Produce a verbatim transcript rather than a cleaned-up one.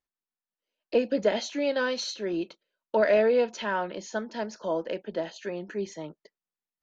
A pedestrianised street or area of town is sometimes called a pedestrian precinct.